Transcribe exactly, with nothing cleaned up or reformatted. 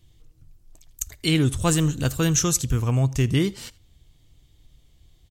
Et le troisième, la troisième chose qui peut vraiment t'aider,